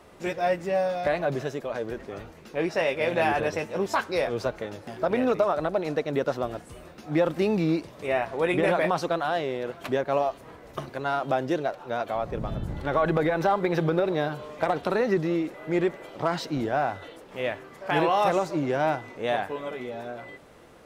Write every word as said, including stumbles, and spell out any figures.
hybrid aja. Kayaknya nggak bisa sih kalau hybrid ya. Nggak bisa ya, kayak udah ada set rusak ya. Rusak kayaknya. Ya, tapi ini lo tau nggak kenapa nih intake-nya di atas banget? Biar tinggi. Ya, biar nggak kemasukan air. Biar kalau kena banjir nggak nggak khawatir banget. Nah kalau di bagian samping sebenarnya karakternya jadi mirip Rush iya. Iya. Mirip Veloz iya. Iya. Iya.